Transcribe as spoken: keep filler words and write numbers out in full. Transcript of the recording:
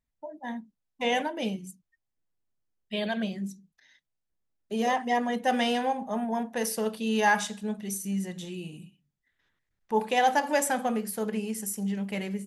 Pois é. Pena mesmo. Pena mesmo. E a minha mãe também é uma, uma pessoa que acha que não precisa de. Porque ela estava conversando comigo sobre isso, assim, de não querer